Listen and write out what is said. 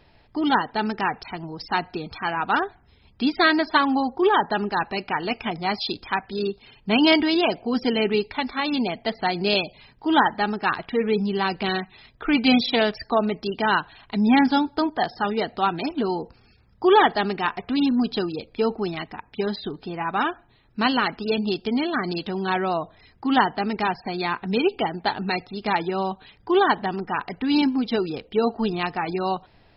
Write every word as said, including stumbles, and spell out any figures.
ကုလသမဂ္ဂထံကိုစာတင်ထားတာပါ။ဒီစာနှစ်စောင်ကိုကုလသမဂ္ဂဘက်ကလက်ခံရရှိထားပြီးနိုင်ငံတွေရဲ့ကိုယ်စားလှယ်တွေခန့်ထားရေးနဲ့သက်ဆိုင်တဲ့ကုလသမဂ္ဂအထွေထွေညီလာခံ Credentials Committee ကအမြန်ဆုံးသုံးသပ်ဆောင်ရွက်သွားမယ်လို့ကုလသမဂ္ဂအတွင်းရေးမှူးချုပ်ရဲ့ပြောခွင့်ရကပြောဆိုခဲ့တာပါ။မတ်လတရက်နေ့တနင်္လာနေ့တုန်းကတော့ကုလသမဂ္ဂဆိုင်ရာအမေရိကန်သံအမတ်ကြီးကရောကုလသမဂ္ဂအတွင်းရေးမှူးချုပ်ရဲ့ပြောခွင့်ရကရော